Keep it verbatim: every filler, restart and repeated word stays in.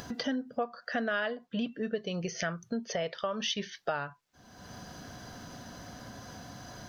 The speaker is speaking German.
Rütenbrock-Kanal blieb über den gesamten Zeitraum schiffbar.